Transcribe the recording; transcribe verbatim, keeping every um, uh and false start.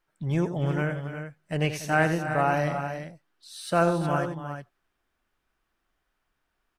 new owner and excited by so much